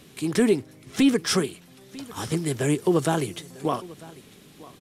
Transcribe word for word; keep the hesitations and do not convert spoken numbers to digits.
including Fever Tree. I think they're very overvalued. Well,